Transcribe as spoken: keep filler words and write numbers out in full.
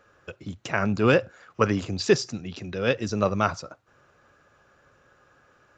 he can do it. Whether he consistently can do it is another matter.